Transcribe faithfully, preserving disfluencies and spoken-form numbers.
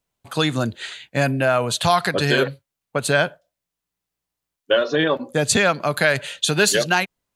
Cleveland, and uh, was talking That's to him. It. What's that? That's him. That's him. Okay. So this yep. is nineteen